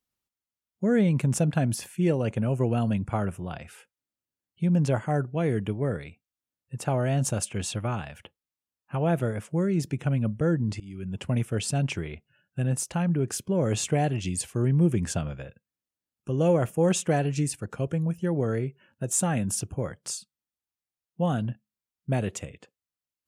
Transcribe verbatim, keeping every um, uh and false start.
Worrying can sometimes feel like an overwhelming part of life. Humans are hardwired to worry. It's how our ancestors survived. However, if worry is becoming a burden to you in the twenty-first century, then it's time to explore strategies for removing some of it. Below are four strategies for coping with your worry that science supports. one. Meditate.